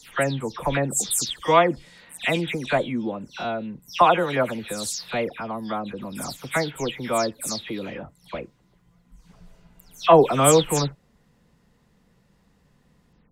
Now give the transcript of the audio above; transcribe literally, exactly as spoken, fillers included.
friends or comment or subscribe. Anything that you want. Um, but I don't really have anything else to say, and I'm rambling on now. So thanks for watching, guys, and I'll see you later. Bye. Oh, and I also want to